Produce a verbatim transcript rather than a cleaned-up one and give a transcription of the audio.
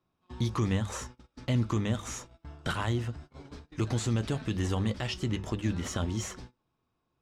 E-commerce, M-commerce, Drive, le consommateur peut désormais acheter des produits ou des services